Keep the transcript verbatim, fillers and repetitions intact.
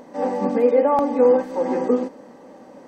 You made it all yours for your boots.